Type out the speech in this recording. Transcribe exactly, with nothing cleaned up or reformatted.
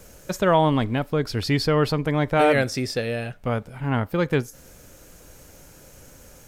I guess they're all on like Netflix or C I S O or something like that. They're on C I S O, yeah. But I don't know. I feel like there's